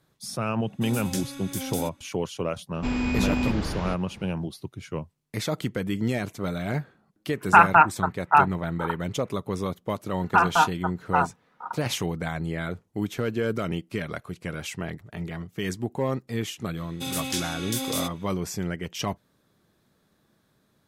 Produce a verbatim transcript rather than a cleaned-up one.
számot még nem húztunk ki soha sorsolásnál. És a huszonhármas még nem húztuk ki soha. És aki pedig nyert vele, kétezer-huszonkettő novemberében csatlakozott Patreon közösségünkhöz, Tresó Dániel. Úgyhogy Dani, kérlek, hogy keress meg engem Facebookon, és nagyon gratulálunk. A, valószínűleg egy csap